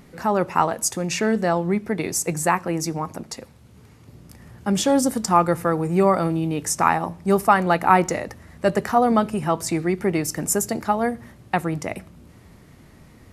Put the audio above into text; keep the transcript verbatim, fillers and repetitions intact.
color palettes to ensure they'll reproduce exactly as you want them to. I'm sure as a photographer with your own unique style, you'll find, like I did, that the Color Monkey helps you reproduce consistent color every day.